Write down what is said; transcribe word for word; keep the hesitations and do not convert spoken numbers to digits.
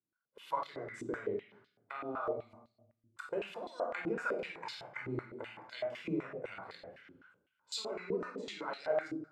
fucking insane. Um, and four, I guess I can't, I mean, I can't, okay. So I wanted to, I, I was